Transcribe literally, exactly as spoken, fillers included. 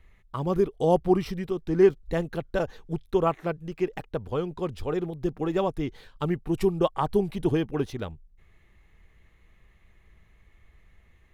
আমাদের অপরিশোধিত তেলের ট্যাঙ্কারটা উত্তর আটলান্টিকের একটা ভয়ঙ্কর ঝড়ের মধ্যে পড়ে যাওয়াতে আমি প্রচণ্ড আতঙ্কিত হয়ে পড়েছিলাম।